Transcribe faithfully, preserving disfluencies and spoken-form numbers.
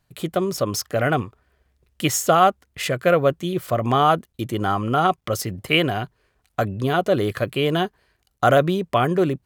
लिखितं संस्करणं किस्सात् शकरवती फर्माद् इति नाम्ना प्रसिद्धेन अज्ञातलेखकेन अरबीपाण्डुलिप्यां